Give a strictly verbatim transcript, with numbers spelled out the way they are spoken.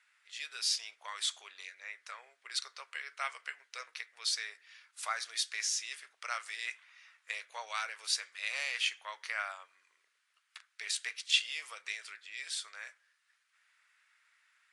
medida assim qual escolher, né? Então, por isso que eu estava perguntando o que, que você faz no específico para ver é, qual área você mexe, qual que é a perspectiva dentro disso, né?